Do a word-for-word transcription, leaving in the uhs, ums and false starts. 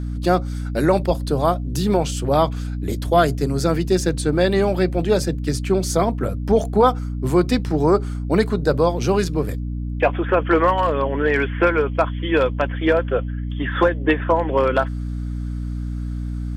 l'emportera dimanche soir. Les trois étaient nos invités cette semaine et ont répondu à cette question simple. Pourquoi voter pour eux ? On écoute d'abord Joris Bové. Car tout simplement, on est le seul parti patriote qui souhaite défendre la